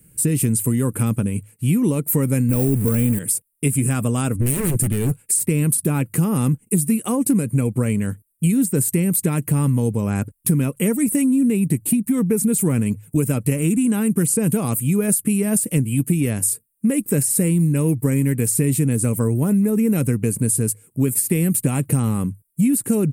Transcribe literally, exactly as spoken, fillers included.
Decisions for your company, you look for the no-brainers. If you have a lot of mailing to do, Stamps dot com is the ultimate no-brainer. Use the Stamps dot com mobile app to mail everything you need to keep your business running with up to eighty-nine percent off U S P S and U P S. Make the same no-brainer decision as over one million other businesses with Stamps dot com. Use code